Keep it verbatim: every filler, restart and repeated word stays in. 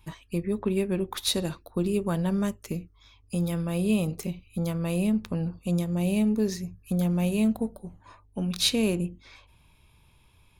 ebyokurya ebirikukira kuriibwa n'amate, enyama y'ente, enyama y'empunu, enyama y'embuzi, enyama y'enkoko, omuceeri